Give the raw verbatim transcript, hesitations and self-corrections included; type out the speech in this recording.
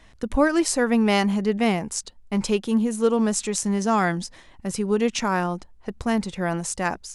The portly serving man had advanced, and taking his little mistress in his arms, as he would a child, had planted her on the steps.